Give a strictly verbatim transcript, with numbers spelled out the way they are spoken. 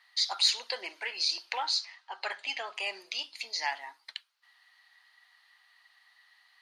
absolutament previsibles a partir del que hem dit fins ara.